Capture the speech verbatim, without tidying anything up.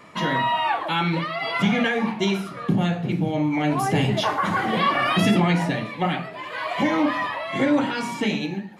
Um, do you know these people on my stage? This is my stage, right. Who, who has seen